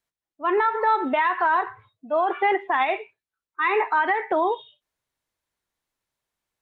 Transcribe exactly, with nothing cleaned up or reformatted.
One of the back are dorsal side and other two